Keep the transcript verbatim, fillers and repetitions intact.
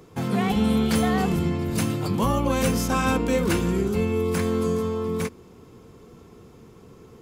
I'm always happy with you.